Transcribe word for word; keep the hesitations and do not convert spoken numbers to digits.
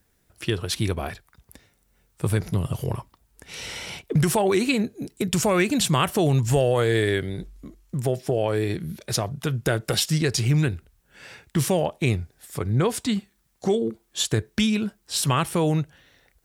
fireogtres gigabyte for femten hundrede kroner. Du får jo ikke en, du får jo ikke en smartphone, hvor, øh, hvor, hvor øh, altså, der, der stiger til himlen. Du får en fornuftig, god, stabil smartphone